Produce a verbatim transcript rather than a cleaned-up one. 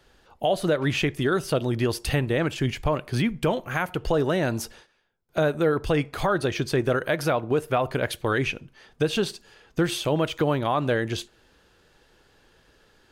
Also, that Reshape the Earth suddenly deals ten damage to each opponent, because you don't have to play lands, uh, or play cards, I should say, that are exiled with Valakut Exploration. That's just, there's so much going on there. Just